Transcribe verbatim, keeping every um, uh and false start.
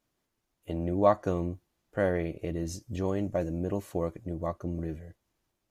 In Newaukum Prairie it is joined by the Middle Fork Newaukum River.